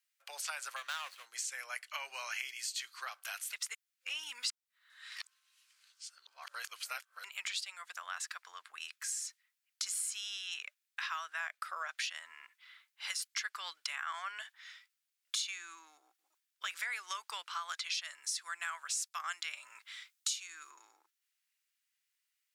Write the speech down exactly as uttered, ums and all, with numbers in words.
both sides of our mouths when we say, like, oh, well, Haiti's too corrupt. That's the aims. Interesting over the last couple of weeks to see how that corruption has trickled down to, like, very local politicians who are now responding to